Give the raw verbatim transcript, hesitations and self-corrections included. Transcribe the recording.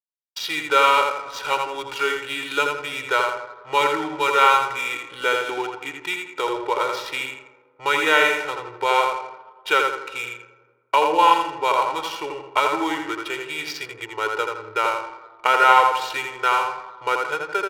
ꯁꯤꯗ ꯁꯃꯨꯗ꯭ꯔꯒꯤ ꯂꯝꯕꯤꯗ ꯃꯔꯨ ꯃꯔꯥꯡꯒꯤ ꯂꯂꯣꯟ ꯏꯇꯤꯛ ꯇꯧꯕ ꯑꯁꯤ ꯃꯌꯥꯏ ꯊꯪꯕ ꯆꯛꯀꯤ ꯑꯋꯥꯡꯕ ꯑꯃꯁꯨꯡ ꯑꯔꯣꯏꯕ ꯆꯍꯤꯁꯤꯡꯒꯤ ꯃꯇꯝꯗ ꯑꯔꯥꯕꯁꯤꯡꯅ ꯃꯊꯟꯇ